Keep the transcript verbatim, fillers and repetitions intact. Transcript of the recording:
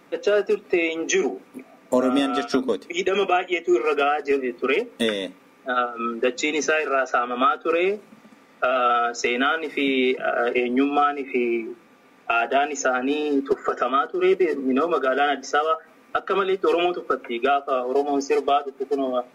Dachaa turte hin jiru. Oromiyaan jechuu kooti. Miidhama baay'eetu irra gahaa ture. Dachiin isaa irraa saamamaa ture. Seenaan fi eenyummaan fi aadaan isaanii tuffatamaa ture. Magaalaan Addis Ababa akka malee Oromoo tuffatti gaafa Oromoon sirbaa tuffatu